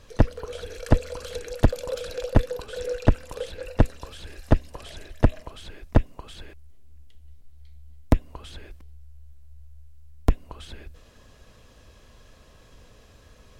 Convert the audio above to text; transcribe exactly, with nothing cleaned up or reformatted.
sed, tengo sed.